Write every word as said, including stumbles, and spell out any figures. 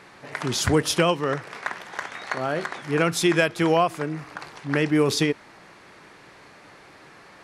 We switched over, right? You don't see that too often. Maybe we'll see it.